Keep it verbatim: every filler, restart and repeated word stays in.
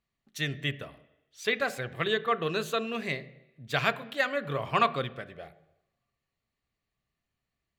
ଚିନ୍ତିତ। ସେଇଟା ସେଭଳି ଏକ ଡୋନେସନ୍ ନୁହେଁ ଯାହାକୁ କି ଆମେ ଗ୍ରହଣ କରିପାରିବା।